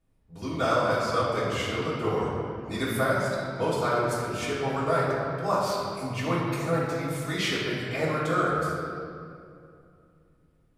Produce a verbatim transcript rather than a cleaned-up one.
Blue Nile has something she'll adore. Need it fast? Most items can ship overnight. Plus, enjoy guaranteed free shipping and returns.